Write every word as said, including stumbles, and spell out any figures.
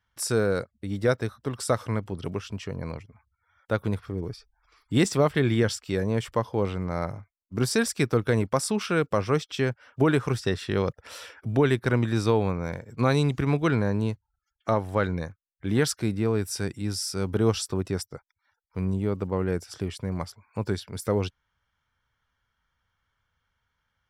едят их только сахарной пудрой, больше ничего не нужно. Так у них повелось. Есть вафли льежские, они очень похожи на брюссельские, только они посуше, пожестче, более хрустящие, вот, более карамелизованные. Но они не прямоугольные, они овальные. Льежская делается из брioche-стого теста. В нее добавляется сливочное масло. Ну, то есть из того же